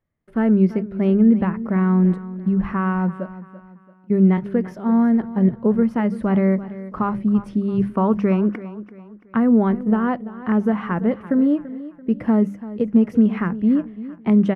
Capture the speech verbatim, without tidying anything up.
music playing in the background, you have your Netflix on, an oversized sweater, coffee, tea, fall drink. I want that as a habit for me because it makes me happy and